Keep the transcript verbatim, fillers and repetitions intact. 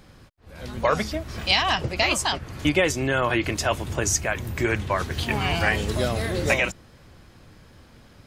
Barbecue? Yeah, we got you some. You guys know how you can tell if a place has got good barbecue, right? There we go. I gotta